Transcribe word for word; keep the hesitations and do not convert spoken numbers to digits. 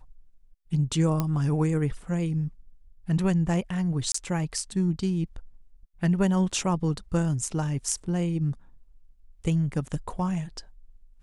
endure my weary frame, and when thy anguish strikes too deep, and when all troubled burns life's flame, think of the quiet